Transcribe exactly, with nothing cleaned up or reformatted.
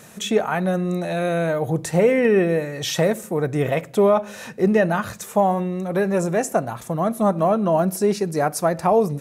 einen äh, Hotelchef oder Direktor in der Nacht von oder in der Silvesternacht von neunzehnhundertneunundneunzig ins Jahr zweitausend.